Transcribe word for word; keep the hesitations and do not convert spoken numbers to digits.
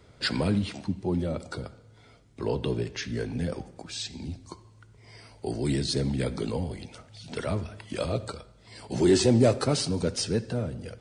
Malých pupoľáka, plodové čije neokusí niko. Ovo je zemlja gnojna, zdrava, jaka. Ovo je zemlja kasnoga cvetanja.